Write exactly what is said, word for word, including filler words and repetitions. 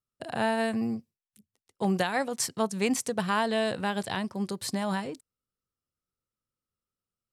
Uh, om daar wat, wat winst te behalen waar het aankomt op snelheid?